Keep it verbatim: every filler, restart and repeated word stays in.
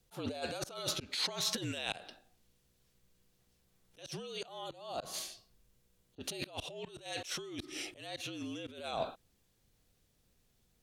for that. That's on us to trust in that. That's really on us to take a hold of that truth and actually live it out.